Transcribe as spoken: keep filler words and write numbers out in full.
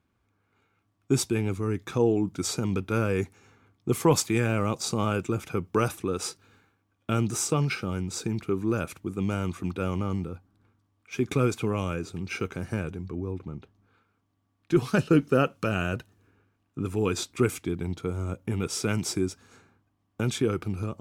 This being a very cold December day, the frosty air outside left her breathless, and the sunshine seemed to have left with the man from down under. She closed her eyes and shook her head in bewilderment. "Do I look that bad?" The voice drifted into her inner senses, and she opened her